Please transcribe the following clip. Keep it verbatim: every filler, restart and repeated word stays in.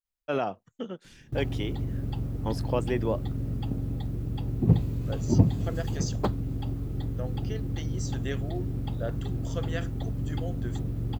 Voilà. Ok, on se croise les doigts. Vas-y, première question. Dans quel pays se déroule la toute première Coupe du Monde de foot?